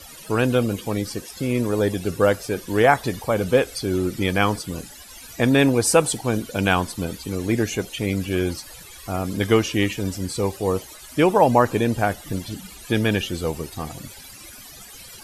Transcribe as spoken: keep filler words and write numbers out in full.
referendum in twenty sixteen related to Brexit reacted quite a bit to the announcement. And then with subsequent announcements, you know, leadership changes, um, negotiations and so forth, the overall market impact can d- diminishes over time.